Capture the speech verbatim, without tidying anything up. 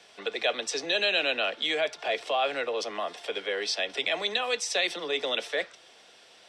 But the government says, no, no, no, no, no. You have to pay five hundred dollars a month for the very same thing. And we know it's safe and legal in effect.